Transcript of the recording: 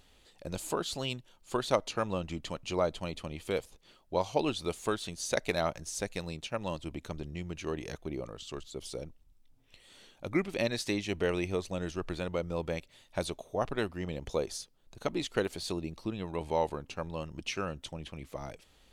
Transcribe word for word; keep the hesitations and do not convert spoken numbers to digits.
And the first lien, first out term loan due July twenty twenty-five, while holders of the first lien, second out, and second lien term loans would become the new majority equity owners, sources have said. A group of Anastasia Beverly Hills lenders represented by Milbank has a cooperative agreement in place. The company's credit facility, including a revolver and term loan, mature in twenty twenty-five.